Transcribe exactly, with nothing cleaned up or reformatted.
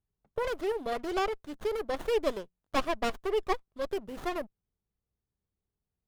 ଆପଣ ଯେଉଁ modular kitchen ବସେଇଦେଲେ ତାହା ବାସ୍ତବିକ ମୋତେ ଭୀଷଣ